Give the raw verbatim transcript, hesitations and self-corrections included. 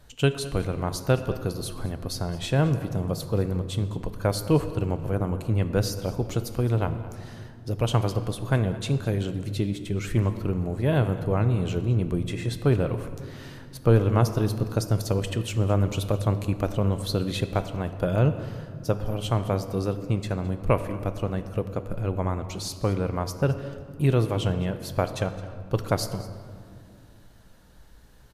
Szczyk, Spoilermaster, podcast do słuchania po seansie. Witam Was w kolejnym odcinku podcastu, w którym opowiadam o kinie bez strachu przed spoilerami. Zapraszam Was do posłuchania odcinka, jeżeli widzieliście już film, o którym mówię, ewentualnie jeżeli nie boicie się spoilerów. Spoilermaster jest podcastem w całości utrzymywanym przez patronki i patronów w serwisie patronite kropka p l. Zapraszam Was do zerknięcia na mój profil patronite kropka p l łamane przez Spoilermaster i rozważenie wsparcia podcastu.